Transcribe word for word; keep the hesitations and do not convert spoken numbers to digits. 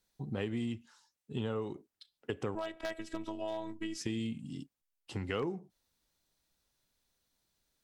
maybe, you know, if the right package comes along, B C can go.